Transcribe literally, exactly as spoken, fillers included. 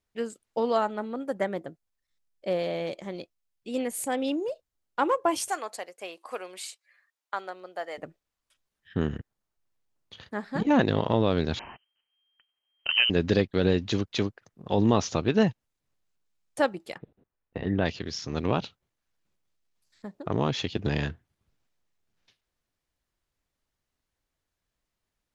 düz olu anlamında demedim. Ee, hani yine samimi ama baştan otoriteyi kurmuş anlamında dedim. Hmm. Aha. Yani o olabilir. De direkt böyle cıvık cıvık olmaz tabii de. Tabii ki. İlla ki bir sınır var. Ama o şekilde yani.